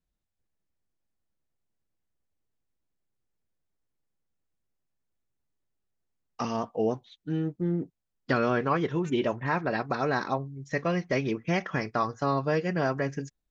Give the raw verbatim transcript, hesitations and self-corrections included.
Ờ, ủa, ừm, ừm, trời ơi, nói về thú vị Đồng Tháp là đảm bảo là ông sẽ có cái trải nghiệm khác hoàn toàn so với cái nơi ông đang sinh sống.